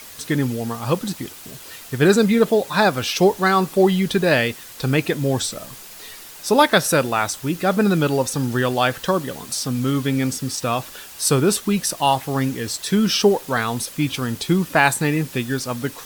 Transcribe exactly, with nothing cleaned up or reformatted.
It's getting warmer. I hope it's beautiful. If it isn't beautiful, I have a short round for you today to make it more so. So like I said last week, I've been in the middle of some real life turbulence, some moving and some stuff. So this week's offering is two short rounds featuring two fascinating figures of the